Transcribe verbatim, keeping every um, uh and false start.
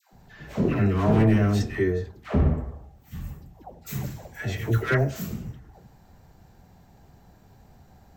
and all the way downstairs. As you progress,